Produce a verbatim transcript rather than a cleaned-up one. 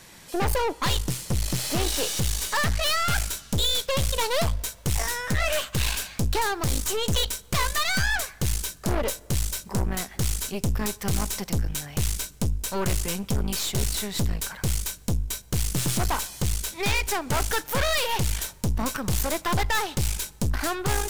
行きましょう。はい。元気。おはよう。いい天気だね。うーん。今日も一日頑張ろう。クール。ごめん。一回黙っててくんない？俺勉強に集中したいから。パパ、姉ちゃんばっかずるい。僕もそれ食べたい。半分